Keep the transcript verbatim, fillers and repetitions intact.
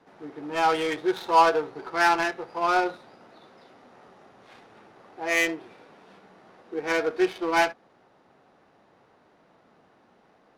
We can now use this side of the crown amplifiers, and we have additional amplifiers